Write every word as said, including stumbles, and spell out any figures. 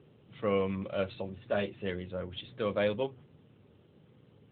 from a solid state series though, which is still available.